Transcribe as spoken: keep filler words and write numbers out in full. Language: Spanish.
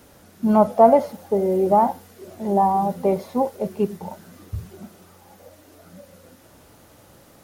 Notable superioridad la de su equipo.